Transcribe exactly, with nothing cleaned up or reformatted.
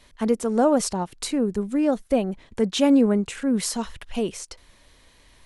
And it's the lowest of, too, the real thing, the genuine, true soft paste.